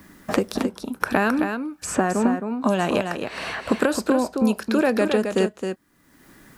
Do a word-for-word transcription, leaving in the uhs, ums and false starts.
Taki, taki krem, krem serum, serum olejek. olejek. Po prostu, po prostu niektóre, niektóre gadżety, gadżety